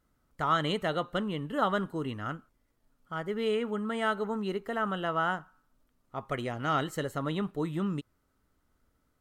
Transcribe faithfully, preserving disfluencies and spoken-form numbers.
தானே தகப்பன் என்று அவன் கூறினான். அதுவே உண்மையாகவும் இருக்கலாம் அல்லவா? அப்படியானால் சில சமயம் பொய்யும்